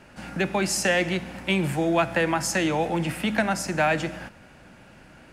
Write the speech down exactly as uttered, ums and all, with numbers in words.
Depois segue em voo até Maceió, onde fica na cidade